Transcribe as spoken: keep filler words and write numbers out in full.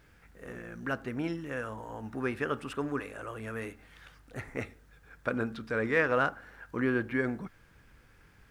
Euh, Blatt et Mille, euh, on pouvait y faire tout ce qu'on voulait. Alors il y avait, pendant toute la guerre, là, au lieu de tuer un